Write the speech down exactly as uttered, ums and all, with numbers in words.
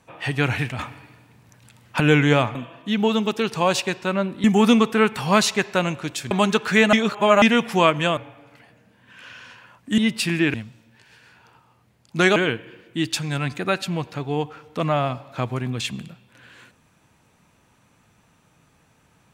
해결하리라. 할렐루야. 이 모든 것들을 더하시겠다는, 이 모든 것들을 더하시겠다는 그 주님, 먼저 그의 나라와 이를 구하면 이 진리를, 너희가 이 청년은 깨닫지 못하고 떠나가 버린 것입니다.